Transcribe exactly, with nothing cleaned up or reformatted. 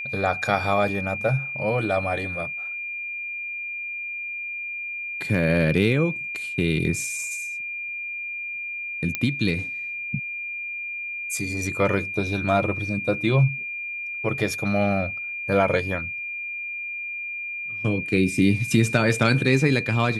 La caja vallenata o la marimba. Creo que es el tiple. Sí, sí, sí, correcto, es el más representativo porque es como de la región. Ok, sí, sí, estaba, estaba entre esa y la caja